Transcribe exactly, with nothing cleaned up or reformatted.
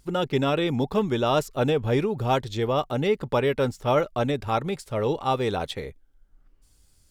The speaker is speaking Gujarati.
ના કિનારે મુખમ વિલાસ અને ભૈરુ ઘાટ જેવા અનેક પર્યટન સ્થળ અને ધાર્મિક સ્થળો આવેલા છે.